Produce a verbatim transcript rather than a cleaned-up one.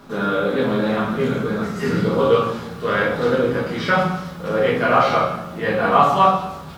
jedno je jedan primjer koji nam se sigurno dogodio, to je velika kiša, rijeka Raša je narasla